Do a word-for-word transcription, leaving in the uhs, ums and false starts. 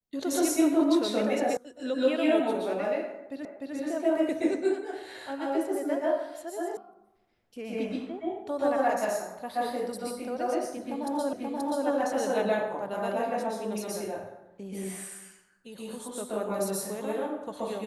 Yo lo Yo lo siento siento mucho, mucho, mira, es mira, que lo lo quiero quiero mucho, mucho, ¿vale? ¿vale? Pero pero es Pero que a es que a veces veces a a veces me veces me da, da, ¿sabes? ¿sabes? Que Que pinté pinté toda la toda la casa. casa. Traje Traje dos dos pintores y pintores y pintamos toda pintamos la pintamos toda la toda la casa de casa de blanco blanco para para darle darle más más luminosidad. luminosidad. Es Y y justo justo cuando cuando se se fueron, fueron, cogió cogió